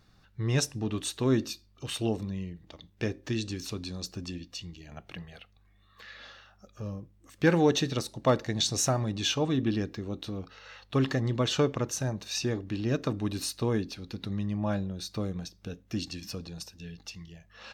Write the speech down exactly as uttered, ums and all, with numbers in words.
мест будут стоить условные там, пять тысяч девятьсот девяносто девять тенге, например. В первую очередь раскупают, конечно, самые дешевые билеты. Вот только небольшой процент всех билетов будет стоить вот эту минимальную стоимость пять тысяч девятьсот девяносто девять тенге.